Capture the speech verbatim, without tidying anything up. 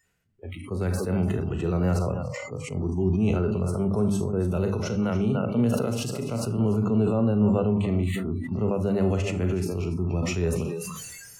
jakich poza ekstremum, kiedy podzielana jazda w ciągu dwóch dni, ale to na samym końcu, to jest daleko przed nami. Natomiast teraz wszystkie prace będą wykonywane, no warunkiem ich prowadzenia właściwego jest to, żeby była przejezdność.